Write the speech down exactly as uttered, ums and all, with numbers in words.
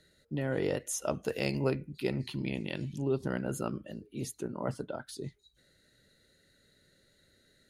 Narrates of the Anglican Communion, Lutheranism, and Eastern Orthodoxy.